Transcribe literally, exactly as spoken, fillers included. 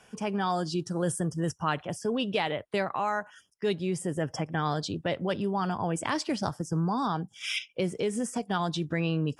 technology to listen to this podcast. So we get it. There are good uses of technology, but what you want to always ask yourself as a mom is, is this technology bringing me